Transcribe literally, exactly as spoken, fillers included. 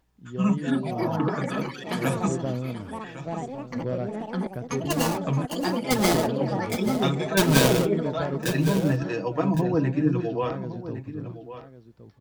E aí o da Ana. Agora a Caterina. على فكرة أوباما هو اللي جري لمبارك هو اللي جري لمبارك